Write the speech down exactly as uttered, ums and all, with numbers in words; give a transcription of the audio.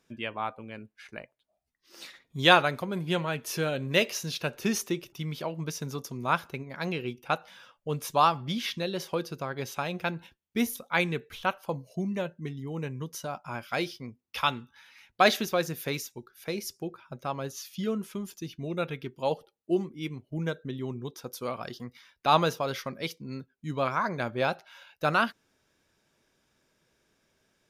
die Erwartungen schlägt. Ja, dann kommen wir mal zur nächsten Statistik, die mich auch ein bisschen so zum Nachdenken angeregt hat. Und zwar, wie schnell es heutzutage sein kann, bis eine Plattform hundert Millionen Nutzer erreichen kann. Beispielsweise Facebook. Facebook hat damals vierundfünfzig Monate gebraucht, um eben hundert Millionen Nutzer zu erreichen. Damals war das schon echt ein überragender Wert. Danach